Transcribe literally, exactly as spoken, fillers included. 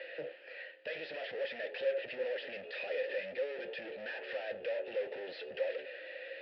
Thank you so much for watching that clip. If you want to watch the entire thing, go over to matt fradd dot locals dot